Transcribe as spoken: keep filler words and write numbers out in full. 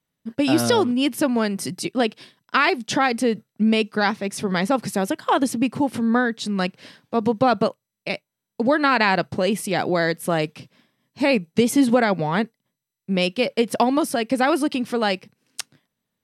But you um, still need someone to do, like, I've tried to make graphics for myself because I was like, oh, this would be cool for merch and like blah, blah, blah. But it, we're not at a place yet where it's like, hey, this is what I want. Make it. It's almost like, because I was looking for like